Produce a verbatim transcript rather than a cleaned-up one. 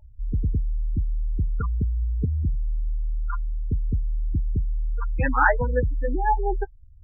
Am I going to listen to that?